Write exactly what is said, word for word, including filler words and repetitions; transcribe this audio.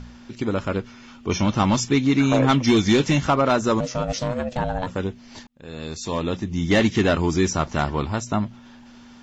که بالاخره با شما تماس بگیریم، هم جزئیات این خبر از زبان شما بشنویم، هم که بالاخره سوالات دیگری که در حوزه ثبت احوال هستم